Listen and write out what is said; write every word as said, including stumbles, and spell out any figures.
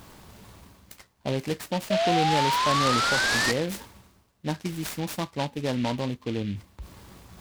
Avec l'expansion coloniale espagnole et portugaise, l'inquisition s'implante également dans les colonies.